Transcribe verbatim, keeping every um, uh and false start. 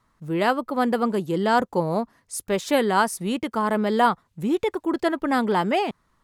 விழாவுக்கு வந்தவங்க எல்லார்க்கும் ஸ்பெஷலா ஸ்வீட், காரமெல்லாம் வீட்டுக்கு குடுத்தனுப்புனாங்களாமே...